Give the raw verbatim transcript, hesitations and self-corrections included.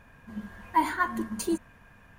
I have to teach.